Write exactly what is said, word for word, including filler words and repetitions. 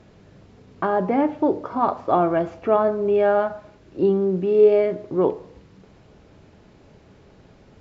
are there food courts or restaurant near Imbiah Road